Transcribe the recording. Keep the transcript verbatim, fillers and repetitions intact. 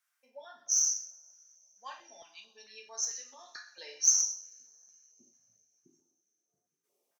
Once, one morning when he was at a marketplace,